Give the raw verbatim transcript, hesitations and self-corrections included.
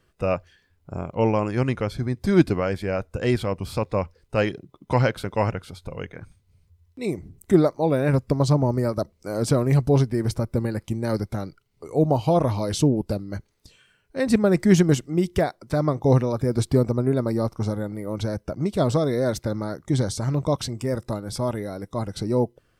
että äh, ollaan Jonin kanssa hyvin tyytyväisiä, että ei saatu sata tai kahdeksan kahdeksasta oikein. Niin, kyllä olen ehdottoman samaa mieltä. Se on ihan positiivista, että meillekin näytetään oma harhaisuutemme. Ensimmäinen kysymys, mikä tämän kohdalla tietysti on tämän ylemmän jatkosarjan, niin on se, että mikä on sarjajärjestelmä? Kyseessähän on kaksinkertainen sarja, eli kahdeksan joukkuetta.